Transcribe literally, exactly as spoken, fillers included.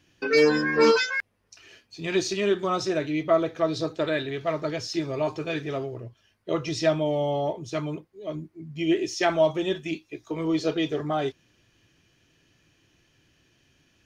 Signore e signori, buonasera. Chi vi parla è Claudio Saltarelli, vi parla da Cassino, dall'Alta Tele di Lavoro. E oggi siamo, siamo, siamo a venerdì e come voi sapete ormai